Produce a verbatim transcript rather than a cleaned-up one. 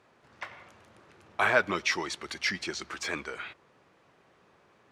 I had no choice but to treat you as a pretender.